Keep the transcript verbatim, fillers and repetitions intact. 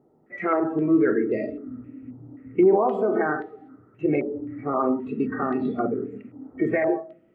time to move every day. And you also have to make time to be kind to others, because that is